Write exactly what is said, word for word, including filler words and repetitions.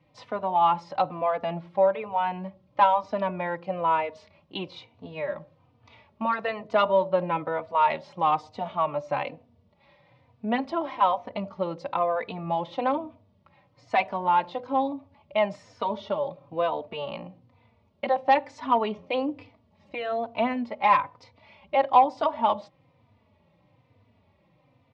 for the loss of more than forty-one thousand American lives each year, more than double the number of lives lost to homicide. Mental health includes our emotional, psychological, and social well-being. It affects how we think, feel, and act. It also helps